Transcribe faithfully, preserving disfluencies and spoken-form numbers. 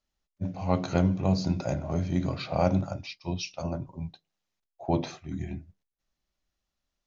Ein paar Krempler sind ein häufiger Schaden an Stoßstangen und Kotflügeln.